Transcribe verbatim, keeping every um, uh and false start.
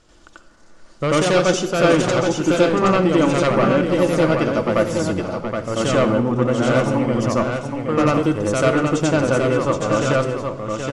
러시아가 십사 일 자국 주재 폴란드 영사관을 폐쇄하겠다고 밝혔습니다. 러시아 외무부는 주재 성명에서 폴란드 대사를 초치한 자리에서 러시아